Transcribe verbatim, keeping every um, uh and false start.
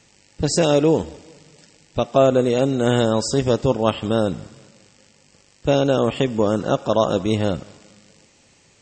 فسألوه فقال لأنها صفة الرحمن، فأنا أحب أن أقرأ بها.